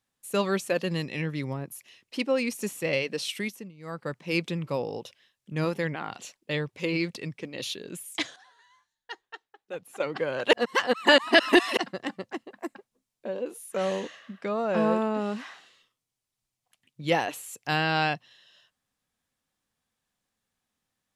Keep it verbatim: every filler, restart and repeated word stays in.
Silver said in an interview once, "People used to say the streets in New York are paved in gold. No, they're not. They're paved in knishes." That's so good. That is so good. Uh, Yes. Uh